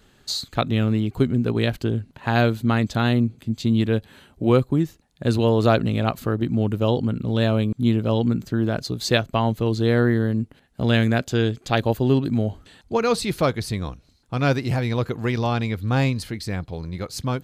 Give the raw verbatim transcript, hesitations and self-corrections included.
cut down on the equipment that we have to have, maintain, continue to work with, as well as opening it up for a bit more development, allowing new development through that sort of South Barnfells area and allowing that to take off a little bit more. What else are you focusing on? I know that you're having a look at relining of mains, for example, and you've got smoke